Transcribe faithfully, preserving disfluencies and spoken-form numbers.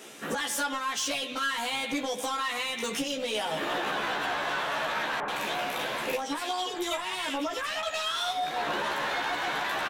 Last summer I shaved my head, people thought I had leukemia. Like, how long do you have? I'm like, I don't know!